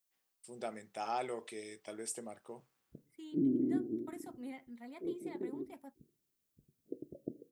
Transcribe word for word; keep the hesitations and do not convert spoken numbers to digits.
fundamental o que tal vez te marcó? Sí, t no, por eso, mira, en realidad te hice la pregunta y después